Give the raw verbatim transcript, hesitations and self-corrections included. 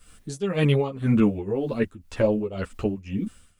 Is there anyone in the world I could tell what I've told you?